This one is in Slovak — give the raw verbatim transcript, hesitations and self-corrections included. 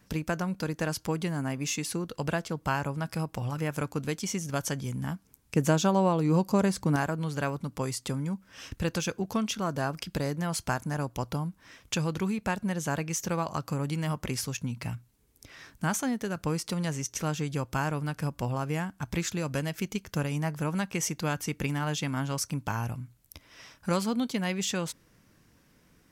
Prípadom, ktorý teraz pôjde na Najvyšší súd, obrátil pár rovnakého pohlavia v roku dvetisícdvadsaťjeden, keď zažaloval Juhokórejskú národnú zdravotnú poisťovňu, pretože ukončila dávky pre jedného z partnerov potom, čo ho druhý partner zaregistroval ako rodinného príslušníka. Následne teda poisťovňa zistila, že ide o pár rovnakého pohlavia a prišli o benefity, ktoré inak v rovnakej situácii prináležia manželským párom. Rozhodnutie Najvyššieho